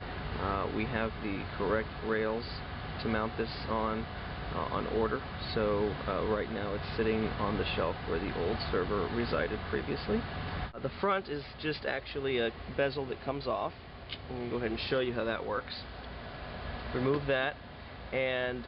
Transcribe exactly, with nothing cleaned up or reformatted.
Uh, we have the correct rails to mount this on uh, on order, so uh, right now it's sitting on the shelf where the old server resided previously. Uh, the front is just actually a bezel that comes off. I'm going to go ahead and show you how that works. Remove that, and